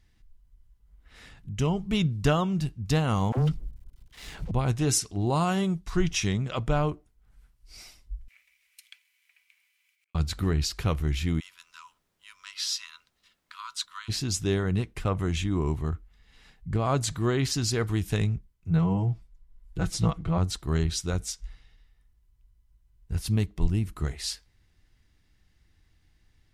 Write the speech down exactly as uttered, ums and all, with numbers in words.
Don't be dumbed down by this lying preaching about God's grace covers you even though you may sin. God's grace is there and it covers you over. God's grace is everything. No, that's not God's grace. That's that's make-believe grace.